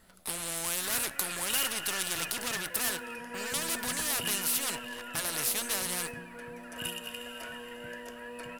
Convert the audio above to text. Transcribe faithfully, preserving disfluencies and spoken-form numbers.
Como el, como el árbitro y el equipo arbitral no le ponía atención a la lesión de Adrián.